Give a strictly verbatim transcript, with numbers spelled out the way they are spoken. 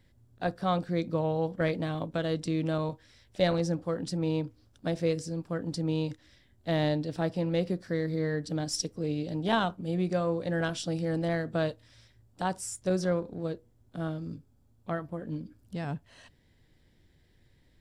a concrete goal right now, but I do know family is important to me. My faith is important to me. And if I can make a career here domestically and yeah, maybe go internationally here and there, but that's, those are what um, are important. Yeah.